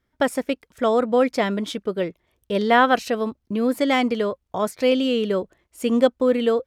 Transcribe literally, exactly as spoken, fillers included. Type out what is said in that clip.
Pacific floorball ചാമ്പ്യൻഷിപ്പുകൾ എല്ലാ വർഷവും ന്യൂസിലാൻഡിലോ ഓസ്ട്രേലിയയിലോ സിംഗപ്പൂരിലോ